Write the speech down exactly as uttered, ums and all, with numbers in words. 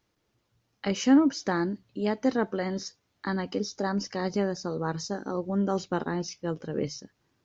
Això no obstant, hi ha terraplens en aquells trams que haja de salvar-se algun dels barrancs que el travessa.